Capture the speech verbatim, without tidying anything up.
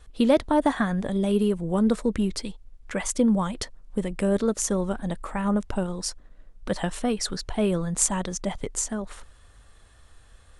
He led by the hand a lady of wonderful beauty, dressed in white, with a girdle of silver and a crown of pearls, but her face was pale and sad as death itself.